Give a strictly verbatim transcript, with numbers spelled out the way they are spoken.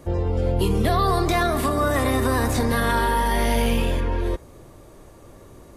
You know I'm down for whatever tonight.